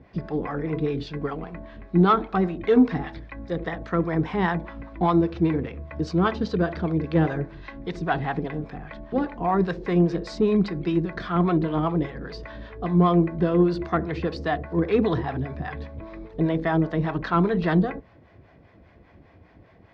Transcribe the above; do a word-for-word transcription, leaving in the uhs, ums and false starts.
people are engaged and growing, not by the impact that that program had on the community. It's not just about coming together, it's about having an impact. What are the things that seem to be the common denominators among those partnerships that were able to have an impact? And they found that they have a common agenda,